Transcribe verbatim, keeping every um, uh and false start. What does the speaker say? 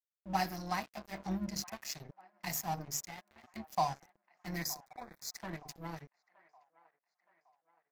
By the light of their own destruction, I saw them stand and fall, and their supporters turning to run.